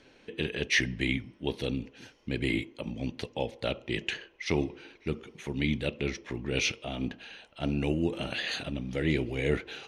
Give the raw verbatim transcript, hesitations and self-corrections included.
it should be within maybe a month of that date. So, look, for me, that is progress, and I know, uh, and I'm very aware